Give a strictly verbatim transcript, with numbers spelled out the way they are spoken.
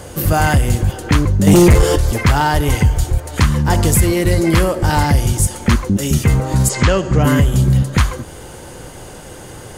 Vibe, hey, your body, I can see it in your eyes. Hey, slow grind.